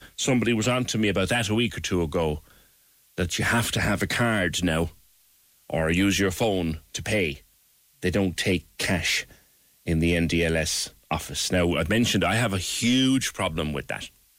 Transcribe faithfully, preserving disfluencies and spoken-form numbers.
somebody was on to me about that a week or two ago, that you have to have a card now or use your phone to pay. They don't take cash in the N D L S office. Now, I mentioned I have a huge problem with that.